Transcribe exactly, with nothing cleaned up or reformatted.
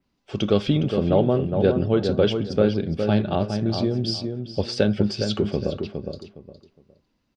Fotografien von Naumann werden heute beispielsweise im Fine Arts Museums of San Francisco verwahrt.